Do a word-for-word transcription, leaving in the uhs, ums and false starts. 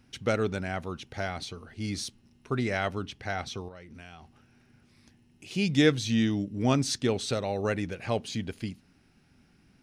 better than average passer. He's pretty average passer right now. He gives you one skill set already that helps you defeat